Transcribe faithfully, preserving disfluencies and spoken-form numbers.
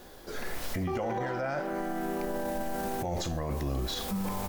and you don't hear that, Lonesome Road Blues.